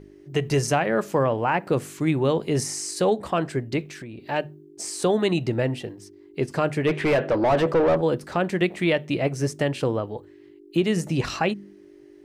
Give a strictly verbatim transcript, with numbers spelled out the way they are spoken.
The desire for a lack of free will is so contradictory at so many dimensions. It's contradictory at the logical level. It's contradictory at the existential level. It is the height